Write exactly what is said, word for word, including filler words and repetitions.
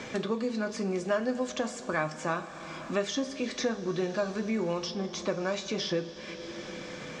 Drugiej w nocy nieznany wówczas sprawca we wszystkich trzech budynkach wybił łącznie czternaście szyb